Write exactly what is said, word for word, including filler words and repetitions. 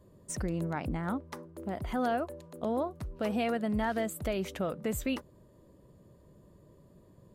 screen right now. But hello, all. We're here with another Stage Talk this week.